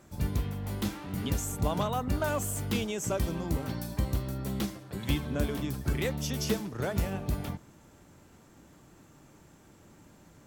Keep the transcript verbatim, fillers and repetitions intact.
Не сломала нас и не согнула, видно, люди крепче, чем броня.